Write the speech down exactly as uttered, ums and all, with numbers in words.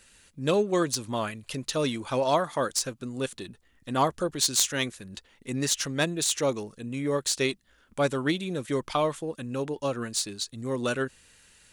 No words of mine can tell you how our hearts have been lifted and our purposes strengthened in this tremendous struggle in New York State by the reading of your powerful and noble utterances in your letter